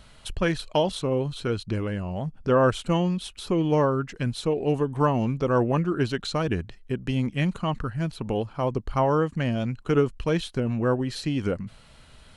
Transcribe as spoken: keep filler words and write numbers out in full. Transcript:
This place also, says De Leon, there are stones so large and so overgrown that our wonder is excited, it being incomprehensible how the power of man could have placed them where we see them.